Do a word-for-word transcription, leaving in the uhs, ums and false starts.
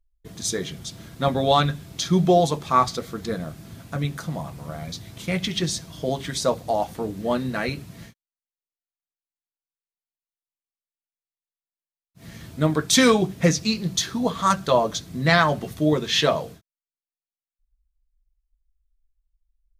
decisions. Number one, two bowls of pasta for dinner. I mean, come on, Mraz. Can't you just hold yourself off for one night? Number two, has eaten two hot dogs now before the show.